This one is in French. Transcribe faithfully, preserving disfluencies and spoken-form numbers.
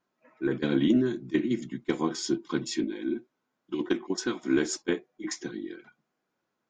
La berline dérive du carrosse traditionnel, dont elle conserve l'aspect extérieur.